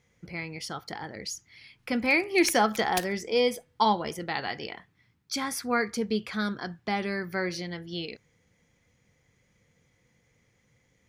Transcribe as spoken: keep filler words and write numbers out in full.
comparing yourself to others. Comparing yourself to others is always a bad idea. Just work to become a better version of you.